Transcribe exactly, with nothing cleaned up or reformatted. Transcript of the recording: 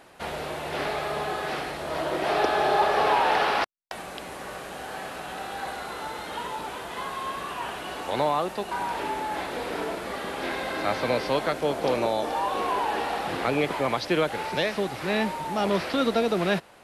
このアウト、さあその創価高校の反撃が増しているわけですね。そうですね。まああのストレートだけでもね。